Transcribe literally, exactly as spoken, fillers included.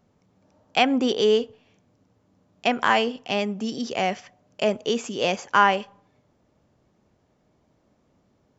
M D A M I and D E F and A C S I